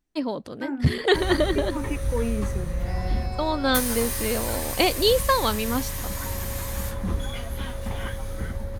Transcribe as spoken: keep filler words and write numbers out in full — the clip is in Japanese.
い方とね。うん。今結構いいですよね。そうなんですよ。え、兄さんは見ました？